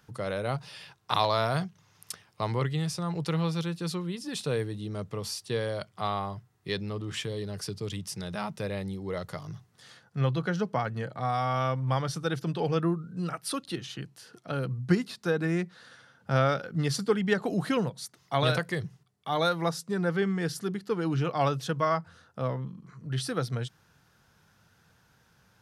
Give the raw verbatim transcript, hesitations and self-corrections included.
Carrera, ale Lamborghini se nám utrhlo ze řetězu víc, když tady vidíme prostě a jednoduše, jinak se to říct nedá, terénní urakán. No to každopádně a máme se tady v tomto ohledu na co těšit. Byť tedy, mně se to líbí jako úchylnost, ale, taky. ale vlastně nevím, jestli bych to využil, ale třeba, když si vezmeš,